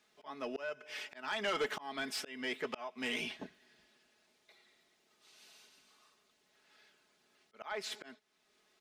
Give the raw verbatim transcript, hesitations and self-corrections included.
on the web, and I know the comments they make about me. But I spent